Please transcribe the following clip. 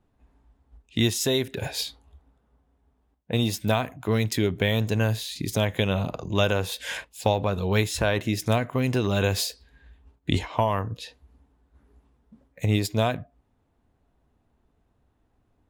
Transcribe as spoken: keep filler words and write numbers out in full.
He has saved us. And he's not going to abandon us. He's not going to let us fall by the wayside. He's not going to let us be harmed. And he's not